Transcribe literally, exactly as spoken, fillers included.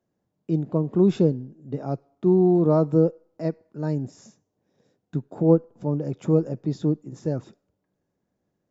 In conclusion, there are two rather apt lines to quote from the actual episode itself